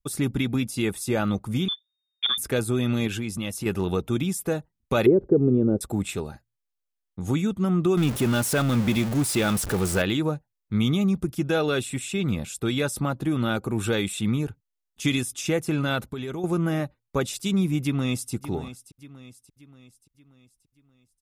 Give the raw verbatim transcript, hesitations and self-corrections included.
После прибытия в Сианук-Виль предсказуемая жизнь оседлого туриста порядком мне наскучила. В уютном домике на самом берегу Сиамского залива меня не покидало ощущение, что я смотрю на окружающий мир через тщательно отполированное, почти невидимое стекло.